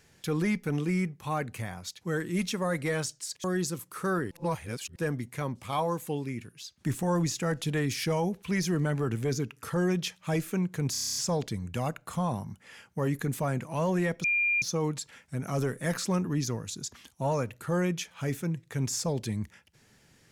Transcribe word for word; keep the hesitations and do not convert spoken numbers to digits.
to Leap and Lead podcast, where each of our guests' stories of courage then become powerful leaders. Before we start today's show, please remember to visit courage dash consulting dot com, where you can find all the episodes and other excellent resources, all at courage dash consulting dot com.